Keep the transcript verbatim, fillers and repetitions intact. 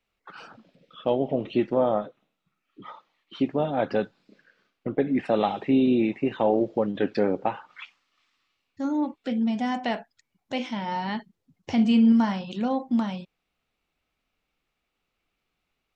เขาก็คงคิดว่าคิดว่าอาจจะมันเป็นอิสระที่ที่เขาควรจะเจอปะก็เป็นไม่ได้แบบไปหาแผ่นดินใหม่โลกใหม่